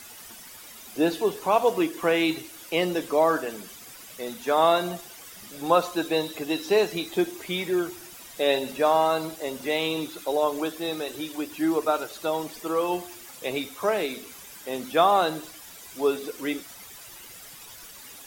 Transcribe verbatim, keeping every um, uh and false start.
This was probably prayed in the garden. And John must have been, because it says he took Peter and John and James along with him, and he withdrew about a stone's throw, and he prayed. And John was re-